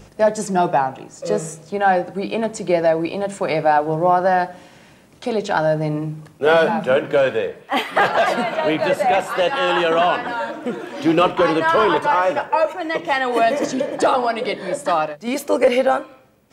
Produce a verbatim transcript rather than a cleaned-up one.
There are just no boundaries. Just, you know, we're in it together, we're in it forever. We'll rather kill each other than... No, don't go there. We discussed that earlier on. Do not go to the toilet either. Open that can of worms that you don't want to get me started. Do you still get hit on?